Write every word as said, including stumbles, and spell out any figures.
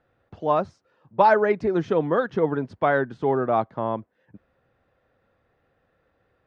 Plus, buy Ray Taylor Show merch over at inspired disorder dot com.